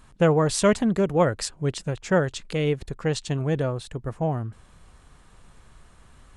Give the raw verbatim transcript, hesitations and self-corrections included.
There were certain good works which the Church gave to Christian widows to perform.